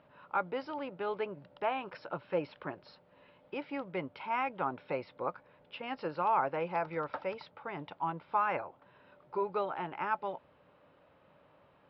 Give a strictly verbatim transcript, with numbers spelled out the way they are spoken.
are busily building banks of face prints. If you've been tagged on Facebook, chances are they have your face print on file. Google and Apple